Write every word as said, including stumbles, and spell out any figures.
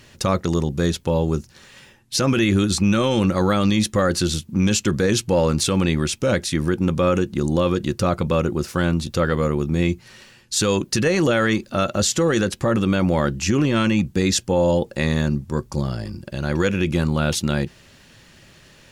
talked a little baseball with somebody who's known around these parts as Mister Baseball in so many respects. You've written about it. You love it. You talk about it with friends. You talk about it with me. So today, Larry, uh, a story that's part of the memoir, Giuliani, Baseball, and Brookline. And I read it again last night.